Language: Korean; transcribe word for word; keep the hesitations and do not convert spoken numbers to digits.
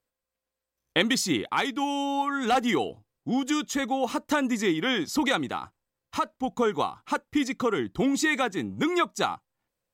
엠비씨 아이돌 라디오 우주 최고 핫한 디제이를 소개합니다. 핫 보컬과 핫 피지컬을 동시에 가진 능력자.